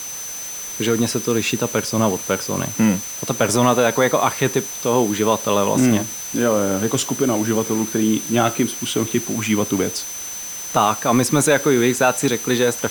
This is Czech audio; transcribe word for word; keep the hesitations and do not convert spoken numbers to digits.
Takže hodně se to liší ta persona od persony. Hmm. A ta persona to je jako, jako archetyp toho uživatele vlastně. Hmm. Jo, jo, jako skupina uživatelů, který nějakým způsobem chtějí používat tu věc. Tak a my jsme si jako UXáci řekli, že je strašně